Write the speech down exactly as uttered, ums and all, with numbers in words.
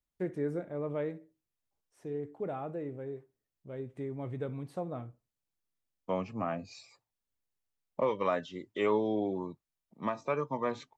certeza ela vai ser curada e vai, vai ter uma vida muito saudável. Bom demais. Ô, Vlad, eu. Mais tarde eu converso